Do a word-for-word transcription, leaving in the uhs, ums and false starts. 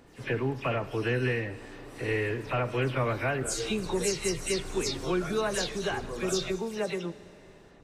Perú para poderle, eh, para poder trabajar. Cinco meses después volvió a la ciudad, pero según la denuncia